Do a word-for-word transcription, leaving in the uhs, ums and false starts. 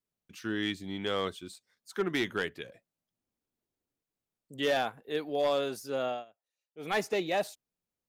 the trees, and you know it's just it's going to be a great day. Yeah, it was. Uh, it was a nice day yesterday.